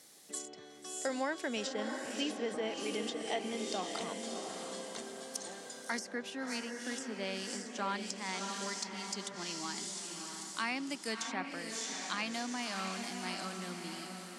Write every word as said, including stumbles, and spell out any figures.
For more information, please visit redemption edmond dot com. Our scripture reading for today is John ten, fourteen to twenty-one. I am the good shepherd. I know my own, and my own know me.